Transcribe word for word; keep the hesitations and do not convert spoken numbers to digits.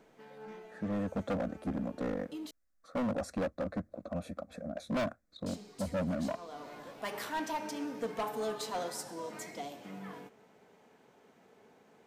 触れることができるので、そういうのが好きだったら結構楽しいかもしれないですね。その方面は。By contacting the Buffalo Cello School today.